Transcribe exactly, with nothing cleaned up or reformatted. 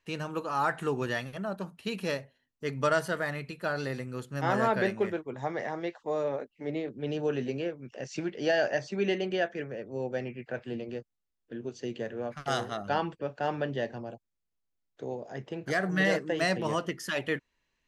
तीन हम लोग आठ लोग हो जाएंगे ना, तो ठीक है। एक बड़ा सा वैनिटी कार ले लेंगे, उसमें हाँ मजा हाँ बिल्कुल करेंगे। बिल्कुल, हम हम एक मिनी मिनी वो ले लेंगे, एसयूवी या एसयूवी ले लेंगे, या फिर वो वैनिटी ट्रक ले लेंगे। बिल्कुल सही कह रहे हो आप, हाँ तो हाँ हाँ। काम काम बन जाएगा हमारा। तो आई थिंक यार मुझे मैं लगता है ये मैं सही है। बहुत एक्साइटेड